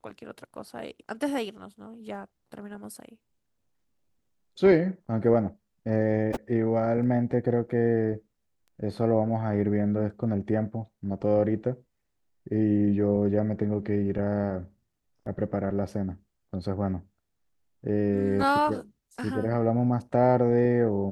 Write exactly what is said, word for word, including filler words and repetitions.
cualquier otra cosa y- antes de irnos, ¿no? Ya terminamos ahí. Sí, aunque bueno, eh, igualmente creo que eso lo vamos a ir viendo es con el tiempo, no todo ahorita. Y yo ya me tengo que ir a, a preparar la cena. Entonces, bueno, eh, si, No, que- si quieres ajá. hablamos más tarde o